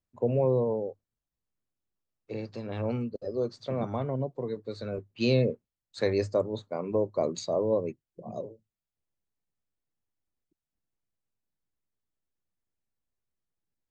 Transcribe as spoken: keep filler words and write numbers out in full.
cómodo eh, tener un dedo extra en la mano, ¿no? Porque pues en el pie sería estar buscando calzado adecuado.